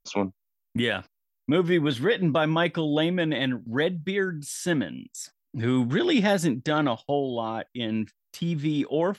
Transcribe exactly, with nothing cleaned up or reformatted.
this one. Yeah. Movie was written by Michael Lehman and Redbeard Simmons, who really hasn't done a whole lot in T V or